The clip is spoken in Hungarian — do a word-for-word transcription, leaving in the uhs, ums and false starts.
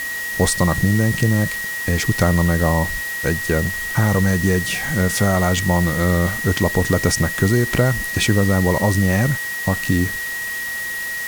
osztanak mindenkinek, és utána meg a, egy ilyen három egy-egy felállásban öt lapot letesznek középre, és igazából az nyer, aki